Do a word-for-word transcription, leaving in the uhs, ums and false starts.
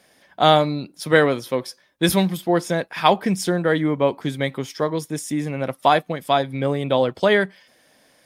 Um, so bear with us, folks. This one from Sportsnet. How concerned are you about Kuzmenko's struggles this season and that a five point five million dollars player